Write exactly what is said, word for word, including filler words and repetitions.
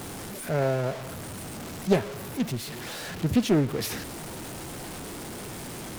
Uh, yeah, it is. The feature request.